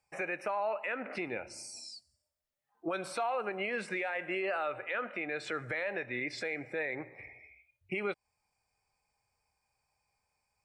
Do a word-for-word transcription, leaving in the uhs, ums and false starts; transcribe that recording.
that it's all emptiness. When Solomon used the idea of emptiness or vanity, same thing, he was